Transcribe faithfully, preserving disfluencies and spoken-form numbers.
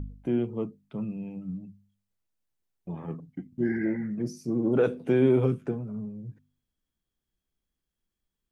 हो तुम, बहुत खूबसूरत हो तुम।